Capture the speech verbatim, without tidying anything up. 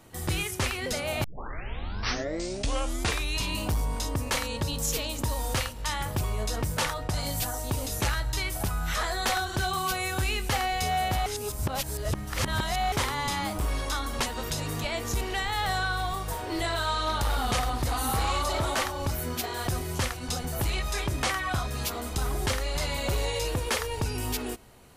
This feeling for me made me change the way I feel about this. You got this. I love the way we made. We put lip in our head. I'll never forget you now. No. Season old, not okay. What's different now? I'll be on my way.